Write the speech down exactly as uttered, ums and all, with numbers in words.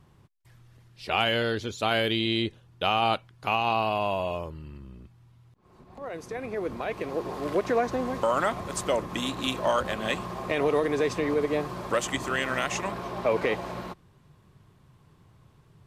Shire Society dot com. All right, I'm standing here with Mike, and what's your last name, Mike? Berna. It's spelled B E R N A. And what organization are you with again? Rescue three International. Okay.